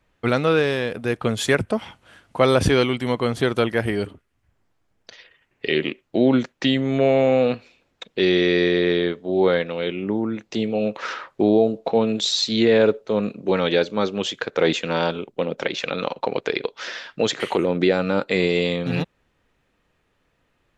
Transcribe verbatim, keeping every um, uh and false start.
Hablando de, de conciertos, ¿cuál ha sido el último concierto al que has ido? El último, eh, bueno, el último hubo un concierto, bueno, ya es más música tradicional, bueno, tradicional no, como te digo, música colombiana. Ujú.